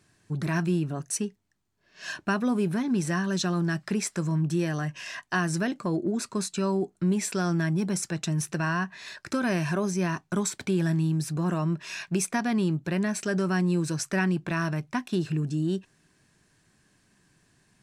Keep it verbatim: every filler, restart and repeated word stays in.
Draví vlci? Pavlovi veľmi záležalo na Kristovom diele a s veľkou úzkosťou myslel na nebezpečenstvá, ktoré hrozia rozptýleným zborom, vystaveným prenasledovaniu zo strany práve takých ľudí,